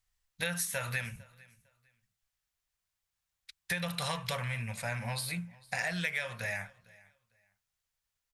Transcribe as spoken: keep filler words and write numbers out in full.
ده تستخدمه، تقدر تهدر منه، فاهم قصدي؟ اقل جودة يعني.